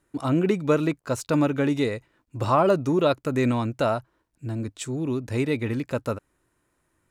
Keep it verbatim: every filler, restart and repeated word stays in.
ಅಂಗ್ಡಿಗ್ ಬರ್ಲಿಕ್ ಕಸ್ಟಮರ್ಗಳಿಗೆ ಭಾಳ ದೂರ್ ಆಗ್ತದೇನೋ ಅಂತ ನಂಗ್ ಚೂರು ಧೈರ್ಯಗೆಡಲಿಕತ್ತದ.